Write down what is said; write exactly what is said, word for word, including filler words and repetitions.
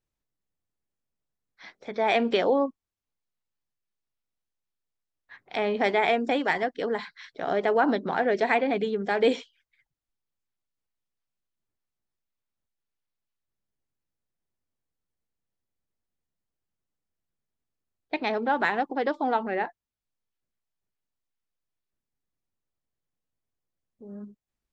Thật ra em kiểu em, thật ra em thấy bạn đó kiểu là trời ơi tao quá mệt mỏi rồi, cho hai đứa này đi giùm tao đi. Chắc ngày hôm đó bạn đó cũng phải đốt phong long rồi đó. Ừ.